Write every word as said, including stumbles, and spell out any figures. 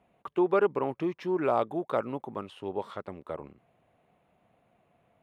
اکتوبر برونٛٹھٕے چھُ لاگو کرنُک منصوبہٕ ختم کرُن۔